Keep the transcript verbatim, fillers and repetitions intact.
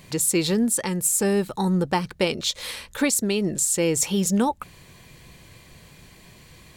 decisions and serve on the backbench. Chris Minns says he's not